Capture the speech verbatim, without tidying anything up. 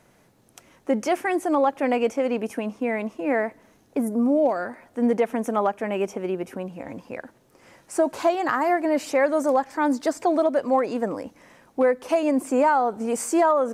The difference in electronegativity between here and here is more than the difference in electronegativity between here and here. So K and I are going to share those electrons just a little bit more evenly, where K and Cl, the Cl is